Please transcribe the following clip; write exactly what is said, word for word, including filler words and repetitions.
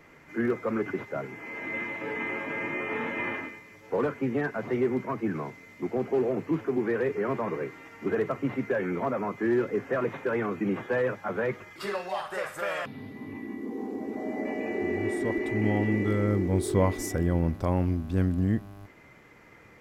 pur comme le cristal. Pour l'heure qui vient, asseyez-vous tranquillement. Nous contrôlerons tout ce que vous verrez et entendrez. Vous allez participer à une grande aventure et faire l'expérience du mystère avec... Bonsoir tout le monde, bonsoir, ça y est on m'entend, bienvenue.